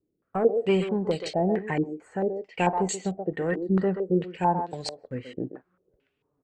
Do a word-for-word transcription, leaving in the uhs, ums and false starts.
Auch während der Kleinen Eiszeit gab es noch bedeutende Vulkanausbrüche.